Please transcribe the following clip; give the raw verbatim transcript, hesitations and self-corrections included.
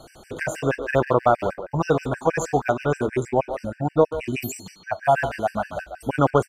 el caso de Trevor Bauer, uno de los mejores jugadores de béisbol en el mundo, y la cara de la mata. Bueno, pues